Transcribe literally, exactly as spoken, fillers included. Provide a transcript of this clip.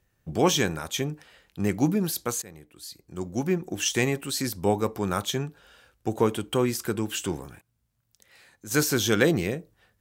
Божия начин не губим спасението си, но губим общението си с Бога по начин, по който Той иска да общуваме. За съжаление,